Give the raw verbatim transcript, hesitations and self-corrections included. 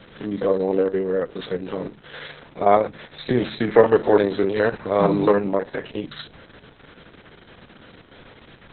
going on everywhere at the same time. Uh, Steve, Steve drum recordings in here. Um, learn my techniques.